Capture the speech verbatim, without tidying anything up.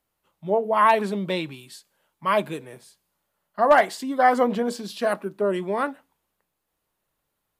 More wives and babies. My goodness. All right, see you guys on Genesis chapter thirty-one.